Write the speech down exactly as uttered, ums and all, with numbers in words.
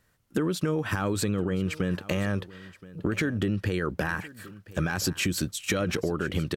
There was no housing arrangement, and Richard didn't pay her back. A Massachusetts judge ordered him to